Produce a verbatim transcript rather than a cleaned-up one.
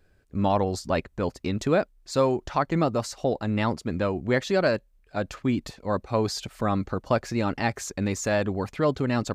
models like built into it. So talking about this whole announcement though, we actually got a, a tweet or a post from Perplexity on X, and they said, we're thrilled to announce our